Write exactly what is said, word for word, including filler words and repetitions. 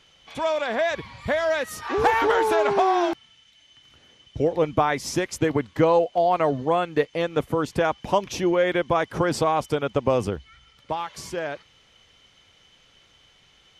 Thrown ahead. Harris hammers it home. Portland by six. They would go on a run to end the first half, punctuated by Chris Austin at the buzzer. Box set.